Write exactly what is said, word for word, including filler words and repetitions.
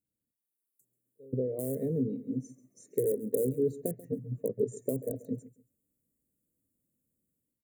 Though they are enemies, Scarab does respect him for his spellcasting skills.